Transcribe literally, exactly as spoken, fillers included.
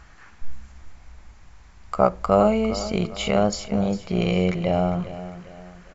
какая сейчас неделя